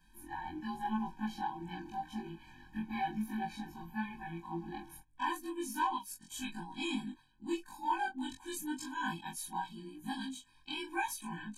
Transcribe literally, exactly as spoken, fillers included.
There was a lot of pressure on them to actually prepare these elections were very, very complex. As the results trickle in, we caught up with Chris Mutai at Swahili Village, a restaurant